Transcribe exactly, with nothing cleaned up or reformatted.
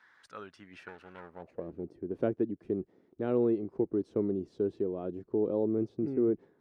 Just other T V shows will never venture off into. The fact that you can not only incorporate so many sociological elements into mm. it,